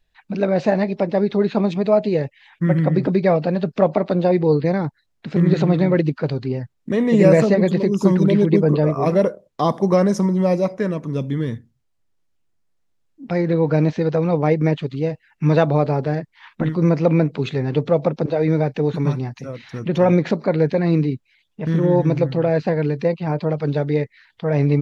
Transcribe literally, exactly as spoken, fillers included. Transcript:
मतलब ऐसा है ना कि पंजाबी थोड़ी समझ में तो आती है, हम्म बट कभी हम्म कभी क्या होता है ना, तो प्रॉपर पंजाबी बोलते हैं ना, तो फिर हम्म मुझे हम्म, समझने में हम्म। बड़ी दिक्कत होती है. नहीं नहीं, लेकिन ऐसा वैसे अगर कुछ जैसे मतलब कोई समझने टूटी में फूटी कोई पंजाबी बोले. अगर आपको गाने समझ में आ जाते हैं ना पंजाबी में। भाई देखो, गाने से बताऊं ना, वाइब मैच होती है, मजा बहुत आता है. बट हम्म। कोई मतलब मत पूछ लेना, जो प्रॉपर पंजाबी में गाते हैं वो समझ नहीं आते. अच्छा अच्छा जो थोड़ा अच्छा। मिक्सअप कर लेते हैं ना हिंदी, या हम्म फिर हम्म वो हम्म मतलब हम्म, थोड़ा ऐसा कर लेते हैं कि हाँ थोड़ा पंजाबी है, थोड़ा हिंदी